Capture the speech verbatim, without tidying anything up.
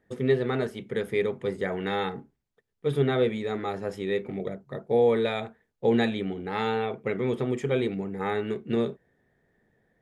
Los fines de semana sí prefiero pues ya una, pues una bebida más así de como la Coca-Cola o una limonada. Por ejemplo, me gusta mucho la limonada. No, no,